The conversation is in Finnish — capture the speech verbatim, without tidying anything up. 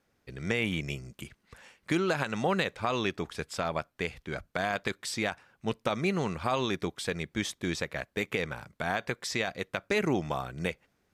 Meininki. Kyllähän monet hallitukset saavat tehtyä päätöksiä, mutta minun hallitukseni pystyy sekä tekemään päätöksiä että perumaan ne.